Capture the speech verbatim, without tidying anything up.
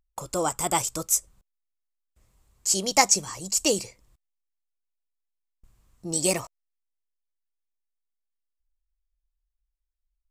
ことはただ一つ。君たちは生きている。逃げろ。